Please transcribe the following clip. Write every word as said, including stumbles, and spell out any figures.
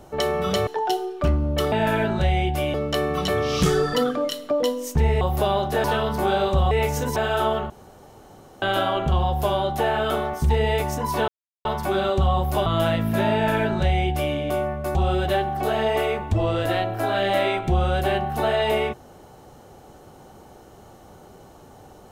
Fair lady, still fall down, stones will all sticks and down, down, all fall down, sticks and stones will all fall. My fair lady, wood and clay, wood and clay, wood and clay.